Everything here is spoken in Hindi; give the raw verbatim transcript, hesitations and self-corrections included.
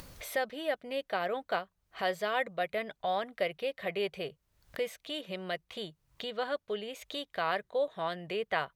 सभी अपने कारों का, हज़ार्ड बटन ऑन करके खडे थे, किसकी हिम्मत थी, कि वह पुलिस की कार को हॉर्न देता